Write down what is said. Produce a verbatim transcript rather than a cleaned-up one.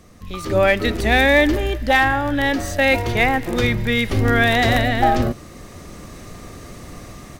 He's going to turn me down and say, can't we be friends?